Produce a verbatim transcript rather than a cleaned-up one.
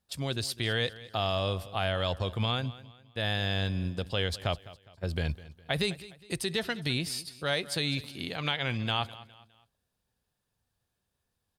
more the spirit of I R L Pokemon than the Players' Cup has been. I think it's a different beast, right? So you, I'm not going to knock